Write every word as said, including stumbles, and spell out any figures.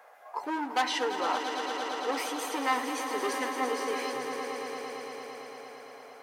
Krumbachowa, aussi scénariste de certains de ses films.